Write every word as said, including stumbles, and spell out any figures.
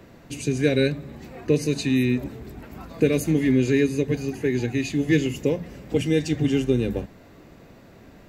Przez wiarę to, co ci teraz mówimy, że Jezus zapłacił za twoje grzechy, jeśli uwierzysz w to, po śmierci pójdziesz do nieba.